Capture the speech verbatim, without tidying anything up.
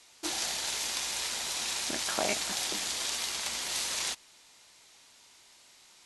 Not quite.